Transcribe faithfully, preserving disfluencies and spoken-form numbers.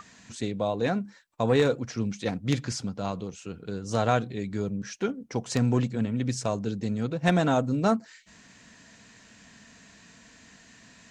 Rusya'yı bağlayan havaya uçurulmuştu. Yani bir kısmı daha doğrusu e, zarar e, görmüştü. Çok sembolik önemli bir saldırı deniyordu. Hemen ardından